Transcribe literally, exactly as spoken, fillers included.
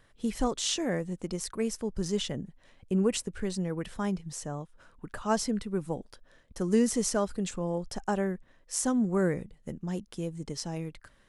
He felt sure that the disgraceful position in which the prisoner would find himself would cause him to revolt, to lose his self-control, to utter some word that might give the desired